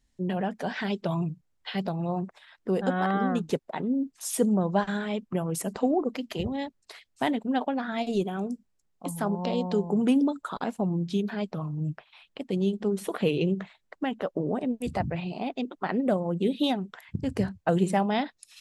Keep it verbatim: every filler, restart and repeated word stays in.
đâu đó cỡ hai tuần hai tuần luôn. Tôi up ảnh, đi À, chụp ảnh summer vibe rồi sở thú rồi cái kiểu á. Má này cũng đâu có like gì đâu. Cái xong cái tôi ồ, cũng biến mất khỏi phòng gym hai tuần. Cái tự nhiên tôi xuất hiện. Cái má kêu ủa em đi tập rồi hả, em up ảnh đồ dữ hen. Tôi kêu ừ thì sao má.